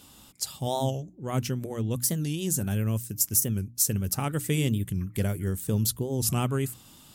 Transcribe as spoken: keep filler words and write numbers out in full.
tall Roger Moore looks in these, and I don't know if it's the cin- cinematography and you can get out your film school snobbery